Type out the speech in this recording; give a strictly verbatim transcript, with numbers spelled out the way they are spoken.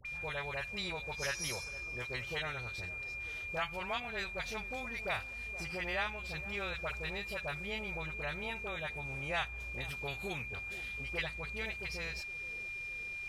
colaborativo, cooperativo, lo que dijeron los docentes. Transformamos la educación pública si generamos sentido de pertenencia, también involucramiento de la comunidad en su conjunto, y que las cuestiones que se